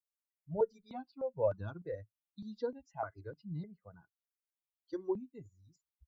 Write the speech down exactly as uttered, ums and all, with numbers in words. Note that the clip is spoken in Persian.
مدیریت را وادار به ایجاد تغییراتی نمی‌کند که محیط زیست